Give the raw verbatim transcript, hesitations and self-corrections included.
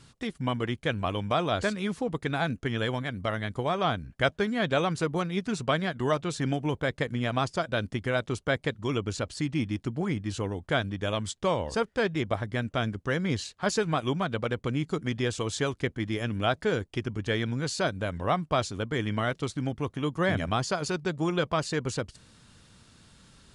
aktif memberikan maklum balas dan info berkenaan penyelewangan barangan kawalan. Katanya dalam sebulan itu sebanyak dua ratus lima puluh paket minyak masak dan tiga ratus paket gula bersubsidi ditemui disorokkan di dalam stor serta di bahagian tangga premis. Hasil maklumat daripada pengikut media sosial K P D N Melaka, kita berjaya mengesan dan merampas lebih lima ratus lima puluh kilogram minyak masak serta gula pasir bersubsidi